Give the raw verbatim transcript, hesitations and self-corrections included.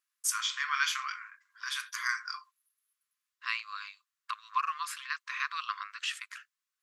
بس عشان هي ملهاش ملهاش اتحاد أوي. ايوه ايوه. طب وبره مصر لها اتحاد ولا ما عندكش فكرة؟